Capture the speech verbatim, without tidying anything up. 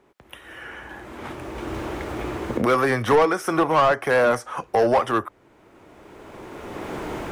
Whether you enjoy listening to podcasts or want to record